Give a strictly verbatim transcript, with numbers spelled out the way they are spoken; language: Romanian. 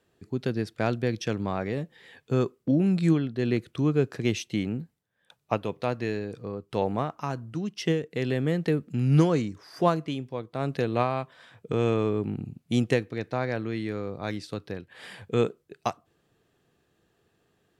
trecută despre Albert cel Mare, uh, unghiul de lectură creștin adoptat de uh, Toma aduce elemente noi, foarte importante la uh, interpretarea lui uh, Aristotel. Uh, a,